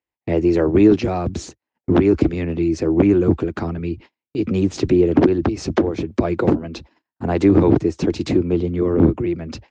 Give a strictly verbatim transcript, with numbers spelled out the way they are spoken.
Uh, these are real jobs, real communities, a real local economy. It needs to be and it will be supported by government. And I do hope this thirty-two million euro agreement